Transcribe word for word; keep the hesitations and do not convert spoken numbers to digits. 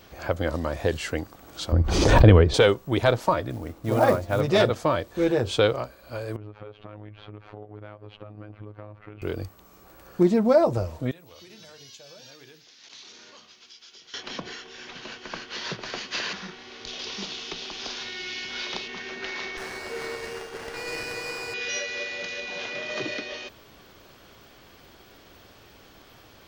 having my head shrink something. Anyway, so we had a fight, didn't we? You right, and I had, we a, did. had a fight. We did. So I, I, it was the first time we'd sort of fought without the stuntmen to look after us, really. We did well, though. We did well. We didn't hurt each other. No, we didn't.